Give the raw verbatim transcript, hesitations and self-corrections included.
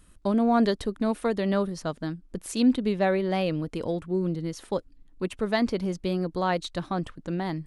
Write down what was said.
Onawandah took no further notice of them, but seemed to be very lame with the old wound in his foot, which prevented his being obliged to hunt with the men.